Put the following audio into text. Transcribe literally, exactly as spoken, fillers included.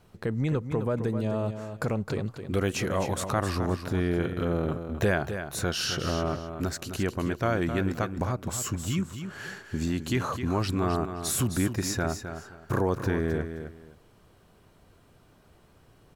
Кабміну проведення карантину. До речі, а оскаржувати е, де? Це ж, е, наскільки я пам'ятаю, є не так багато судів, в яких можна судитися проти